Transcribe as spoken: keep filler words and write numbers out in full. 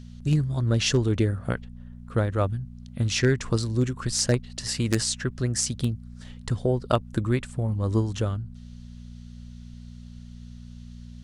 "Lean on my shoulder, dear heart," cried Robin, and sure 'twas a ludicrous sight to see this stripling seeking to hold up the great form of Little John.